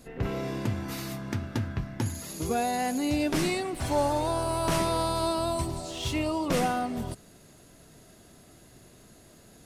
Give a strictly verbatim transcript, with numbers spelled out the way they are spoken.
When evening falls, she'll run